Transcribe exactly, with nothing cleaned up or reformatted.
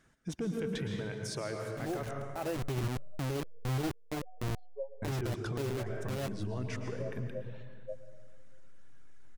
It's been fifteen minutes, so I, I got as he was coming back from his lunch break, and